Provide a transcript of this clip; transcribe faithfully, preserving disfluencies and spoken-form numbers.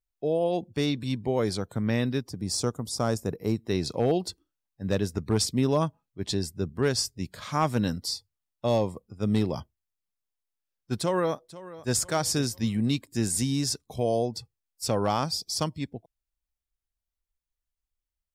all baby boys are commanded to be circumcised at eight days old, and that is the bris milah, which is the bris, the covenant of the milah. The Torah, Torah discusses the unique disease called tsaras. Some people